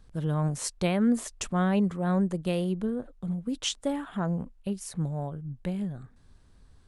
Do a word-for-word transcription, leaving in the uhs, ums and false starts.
The long stems twined round the gable, on which there hung a small bell.